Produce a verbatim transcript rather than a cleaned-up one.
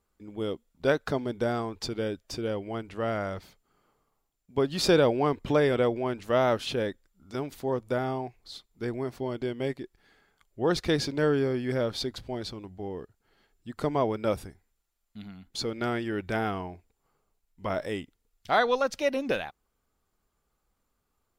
Whip. That coming down to that to that one drive. But you say that one play or that one drive, Shaq, them fourth downs they went for and didn't make it. Worst case scenario, you have six points on the board. You come out with nothing. Mm-hmm. So now you're down by eight. All right, well, let's get into that.